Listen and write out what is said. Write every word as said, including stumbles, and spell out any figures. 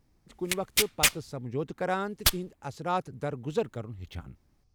کُنہِ وقتہٕ پتہٕ سمجھوتہٕ کران تہٕ تہنٛدۍ اثرات درگُزر کرُن ہیٚچھان۔